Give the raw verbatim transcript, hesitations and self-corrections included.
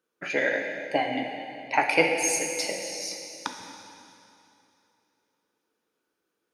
than Pakistan.